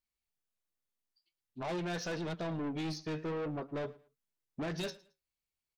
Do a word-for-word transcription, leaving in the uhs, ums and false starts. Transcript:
भाई मैं सच बताऊं मूवीज पे तो मतलब मैं जस्ट